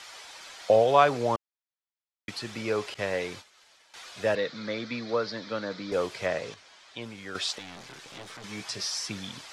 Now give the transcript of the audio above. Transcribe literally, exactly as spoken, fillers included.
all I want to be okay, that it maybe wasn't going to be okay in your standard, and for you to see